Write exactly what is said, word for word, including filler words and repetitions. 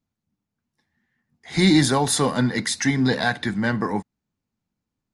He is also an extremely active member of